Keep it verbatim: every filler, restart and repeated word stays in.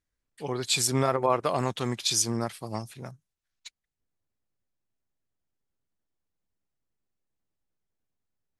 Orada çizimler vardı, anatomik çizimler falan filan.